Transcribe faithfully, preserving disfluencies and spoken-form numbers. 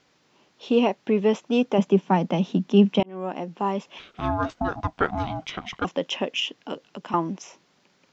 he had previously testified that he gave general advice and was not the person in charge of the church's accounts